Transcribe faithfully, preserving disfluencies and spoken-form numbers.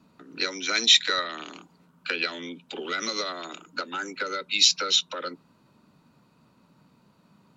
hi ha uns anys que, que hi ha un problema de, de manca de pistes per